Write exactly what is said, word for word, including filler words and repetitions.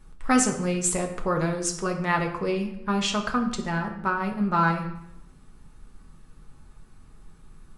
"Presently," said Porthos phlegmatically. "I shall come to that by and by."